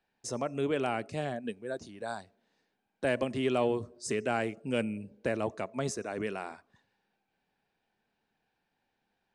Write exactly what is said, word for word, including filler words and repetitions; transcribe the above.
สามารถนื้อเวลาแค่หนึ่งวินาทีได้แต่บางทีเราเสียดายเงินแต่เรากลับไม่เสียดายเวลา